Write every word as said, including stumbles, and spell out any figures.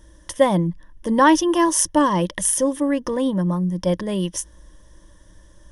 Then the nightingale spied a silvery gleam among the dead leaves.